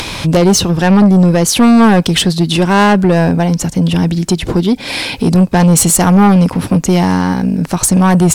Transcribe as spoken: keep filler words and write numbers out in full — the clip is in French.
d'aller sur vraiment de l'innovation, euh, quelque chose de durable, euh, voilà, une certaine durabilité du produit. Et donc, bah, nécessairement, on est confronté à, forcément à des